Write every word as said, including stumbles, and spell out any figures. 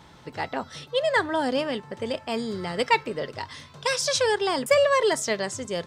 കേട്ടോ. ഇനി നമ്മൾ ഒരേ വലുപ്പത്തിൽ എല്ലാം കട്ട് ചെയ്തെടുക്കുക. കാസ്റ്റർ ഷുഗറിൽ സിൽവർ ലസ്റ്റർ ഡസ്റ്റ് ചേർത്ത്